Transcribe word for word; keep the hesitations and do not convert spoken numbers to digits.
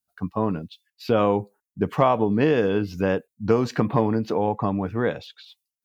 components. So the problem is that those components all come with risks.